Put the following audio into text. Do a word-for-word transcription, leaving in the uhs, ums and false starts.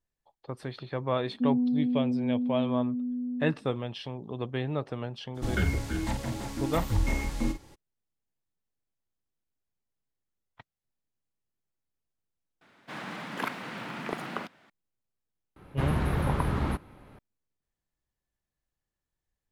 tatsächlich, aber ich glaube, Briefwahlen sind ja vor allem an ältere Menschen oder behinderte Menschen gerichtet, oder? Mhm.